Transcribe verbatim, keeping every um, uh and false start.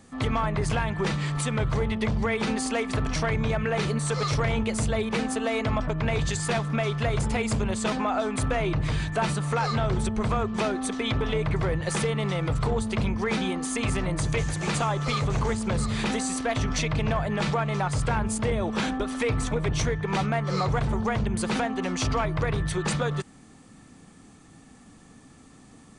Your mind is languid, to my greed degrading. The slaves that betray me, I'm latent, so betraying gets slayed into laying on my pugnacious self-made lace tastefulness of my own spade. That's a flat nose, a provoked vote, to be belligerent, a synonym of caustic ingredients, seasonings fit to be tied beef on Christmas. This is special chicken, not in the running, I stand still, but fixed with a trigger, momentum, my referendums offending them, strike ready to explode the